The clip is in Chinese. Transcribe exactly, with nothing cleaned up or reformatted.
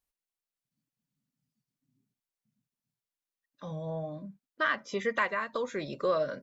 哦，那其实大家都是一个